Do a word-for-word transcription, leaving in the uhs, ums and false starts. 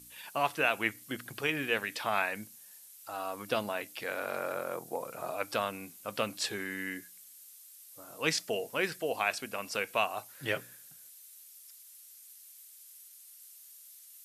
after that, we've we've completed it every time. Uh, we've done like uh, what uh, I've done. I've done two, uh, at least four, at least four heists we've done so far. Yep.